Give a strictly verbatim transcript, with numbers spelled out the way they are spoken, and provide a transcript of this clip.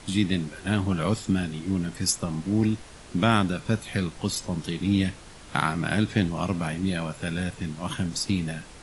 مسجد بناه العثمانيون في اسطنبول بعد فتح القسطنطينية عام ألف وأربعمائة وثلاث وخمسين